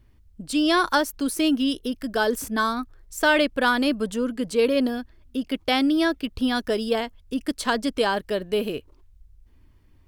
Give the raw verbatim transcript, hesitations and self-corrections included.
जि'यां अस तुसें गी इक गल्ल सनां साढ़े पराने बजुर्ग जेह्ड़े न इक टैह्नियां किट्ठियां करियै इक छज्ज त्यार करदे हे।